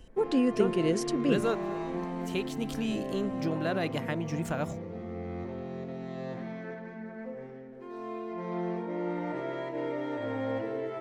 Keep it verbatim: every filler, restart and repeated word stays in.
What do you think it is to be? رضا تکنیکلی این جمله رو اگه همینجوری فقط خ...